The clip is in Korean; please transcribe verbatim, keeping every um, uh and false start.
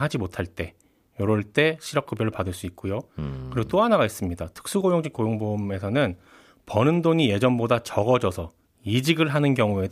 하지 못할 때 이럴 때 실업급여를 받을 수 있고요. 음. 그리고 또 하나가 있습니다. 특수고용직 고용보험에서는 버는 돈이 예전보다 적어져서 이직을 하는 경우에도